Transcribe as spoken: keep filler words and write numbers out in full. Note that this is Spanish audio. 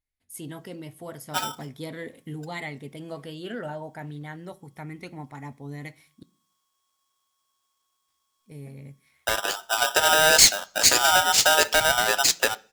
sino que me esfuerzo a que cualquier lugar al que tengo que ir lo hago caminando justamente como para poder... Eh,